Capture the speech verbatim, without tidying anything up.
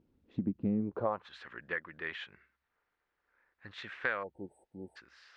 She became conscious of her degradation, and she fell to excuses.